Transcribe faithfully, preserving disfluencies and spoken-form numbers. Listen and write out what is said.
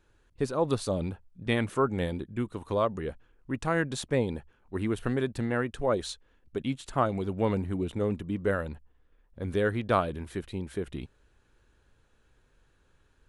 His eldest son, Dan Ferdinand, Duke of Calabria, retired to Spain, where he was permitted to marry twice, but each time with a woman who was known to be barren, and there he died in fifteen fifty.